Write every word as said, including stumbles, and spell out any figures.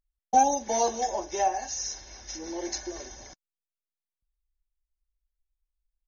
full bottle of gas will not explode.